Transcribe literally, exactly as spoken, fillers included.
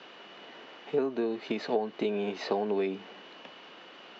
He'll do his own thing in his own way.